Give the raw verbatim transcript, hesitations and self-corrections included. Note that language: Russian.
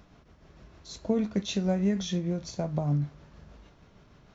сколько человек живет сабан